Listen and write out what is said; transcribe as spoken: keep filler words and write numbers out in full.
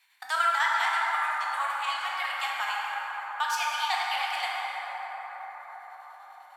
അതുകൊണ്ടാണ് ഞാൻ എപ്പോഴും നിന്നോട് ഹെൽമെറ്റ് വെക്കാൻ പറയുന്നത്. പക്ഷെ നീ അത് കേൾക്കില്ല.